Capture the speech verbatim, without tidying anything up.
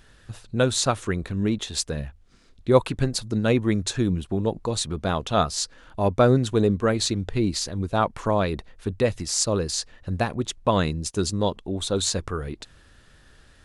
No suffering can reach us there. The occupants of the neighbouring tombs will not gossip about us. Our bones will embrace in peace and without pride, for death is solace, and that which binds does not also separate.